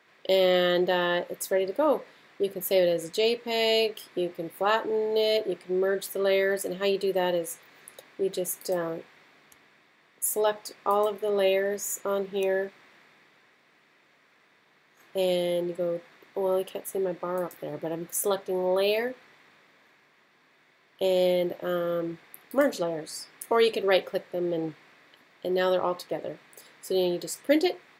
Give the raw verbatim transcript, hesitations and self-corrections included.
and uh, it's ready to go. You can save it as a JPEG, you can flatten it, you can merge the layers, and how you do that is you just uh, select all of the layers on here, and you go, well, I can't see my bar up there, but I'm selecting layer and um, merge layers, or you can right click them and and now they're all together. So then you just print it,